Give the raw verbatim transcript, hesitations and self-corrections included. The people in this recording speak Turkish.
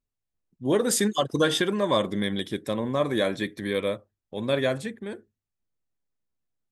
Bu arada senin arkadaşların da vardı memleketten. Onlar da gelecekti bir ara. Onlar gelecek mi?